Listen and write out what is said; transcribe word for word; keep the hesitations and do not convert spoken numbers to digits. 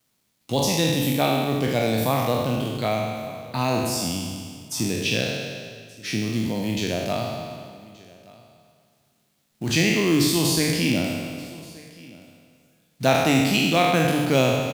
Poți identifica lucruri pe care le faci doar pentru că alții ți le cer și nu din convingerea ta? Ucenicul lui Iisus se închină. Dar te închini doar pentru că